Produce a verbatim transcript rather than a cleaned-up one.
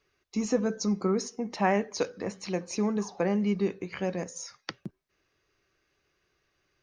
Dieser wird zum größten Teil zur Destillation des Brandy de Jerez.